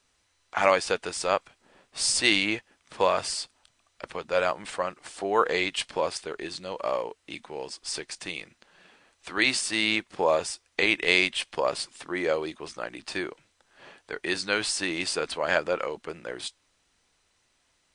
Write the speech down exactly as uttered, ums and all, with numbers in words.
how do I set this up? C plus, I put that out in front, four H plus there is no O equals sixteen. three C plus eight H plus three O equals ninety-two. There is no C, so that's why I have that open. There's